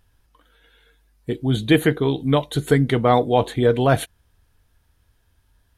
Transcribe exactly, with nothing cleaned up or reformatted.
It was difficult not to think about what he had left.